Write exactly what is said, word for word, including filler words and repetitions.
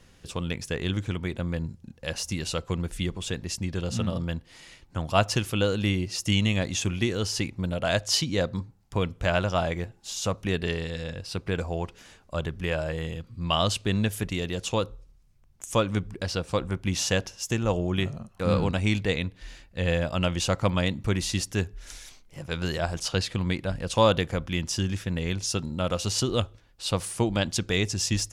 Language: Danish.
Jeg tror, den længste er elleve kilometer, men er stiger så kun med fire procent i snit eller sådan mm. noget. Men nogle ret tilforladelige stigninger isoleret set, men når der er ti af dem på en perlerække, så bliver det, så bliver det hårdt. Og det bliver øh, meget spændende, fordi at jeg tror, at folk vil, altså folk vil blive sat stille og roligt ja. mm. under hele dagen. Øh, og når vi så kommer ind på de sidste, ja, hvad ved jeg, halvtreds kilometer, jeg tror, at det kan blive en tidlig finale. Så når der så sidder så få mand tilbage til sidst,